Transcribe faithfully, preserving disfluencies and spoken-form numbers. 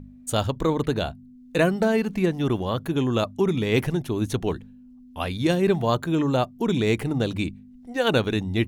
സഹപ്രവർത്തക രണ്ടായിരത്തി അഞ്ഞൂറ് വാക്കുകളുള്ള ഒരു ലേഖനം ചോദിച്ചപ്പോൾ അയ്യായിരം വാക്കുകളുള്ള ഒരു ലേഖനം നൽകി ഞാൻ അവരെ ഞെട്ടിച്ചു.